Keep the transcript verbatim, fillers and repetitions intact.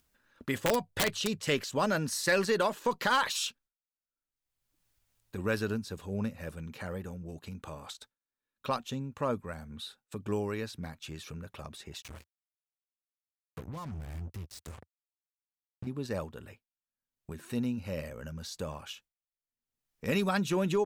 before Petchy takes one and sells it off for cash." The residents of Hornet Heaven carried on walking past, clutching programmes for glorious matches from the club's history. But one man did stop. He was elderly, with thinning hair and a moustache. "Anyone joined your